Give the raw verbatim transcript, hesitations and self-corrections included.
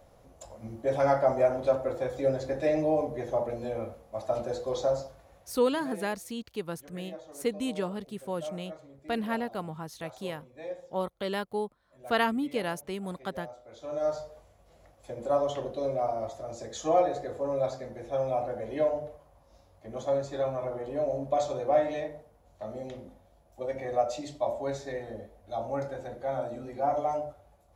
empiezan a cambiar muchas percepciones que tengo, empiezo a aprender bastantes cosas. सोलह हजार seat के वक्त में सिद्दी जौहर की फ़ौज ने पन्हाला का मुहासरा किया और किला को फराहमी के रास्ते मुनक़ता। centrados sobre todo en las transexuales, que fueron las que empezaron la rebelión, que no saben si era una rebelión o un paso de baile. También puede que la chispa fuese la muerte cercana de Judy Garland.